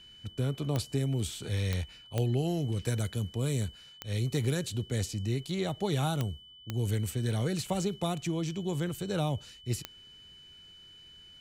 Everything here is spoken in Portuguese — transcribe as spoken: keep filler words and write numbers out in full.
Portanto, nós temos, é, ao longo até da campanha, é, integrantes do P S D que apoiaram o governo federal. Eles fazem parte hoje do governo federal. Esse